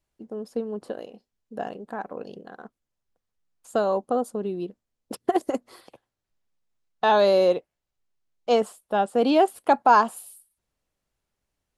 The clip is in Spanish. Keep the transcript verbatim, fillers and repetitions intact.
No soy mucho de dar en carro ni nada. So, puedo sobrevivir. A ver, esta. ¿Serías capaz